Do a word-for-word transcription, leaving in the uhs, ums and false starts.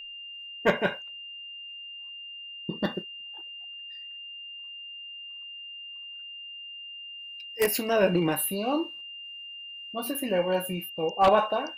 Es una de animación. No sé si la habrás visto. Avatar.